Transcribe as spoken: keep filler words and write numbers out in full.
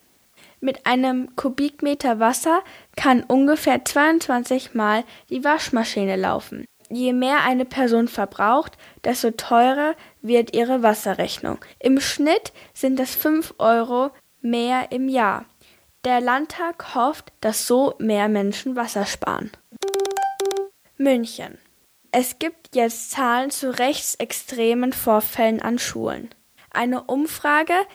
Mit einem Kubikmeter Wasser kann ungefähr zweiundzwanzig Mal die Waschmaschine laufen. Je mehr eine Person verbraucht, desto teurer wird ihre Wasserrechnung. Im Schnitt sind das fünf Euro mehr im Jahr. Der Landtag hofft, dass so mehr Menschen Wasser sparen. München. Es gibt jetzt Zahlen zu rechtsextremen Vorfällen an Schulen. Eine Umfrage